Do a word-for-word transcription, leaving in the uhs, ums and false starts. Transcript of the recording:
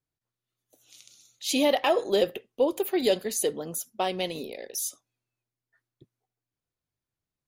She had outlived both of her younger siblings by many years.